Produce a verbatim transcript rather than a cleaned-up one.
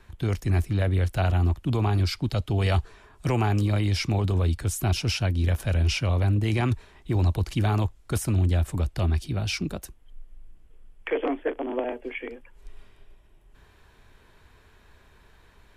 történeti levéltárának tudományos kutatója, romániai és moldovai köztársasági referense a vendégem. Jó napot kívánok, köszönöm, hogy elfogadta a meghívásunkat. Köszönöm szépen a lehetőséget.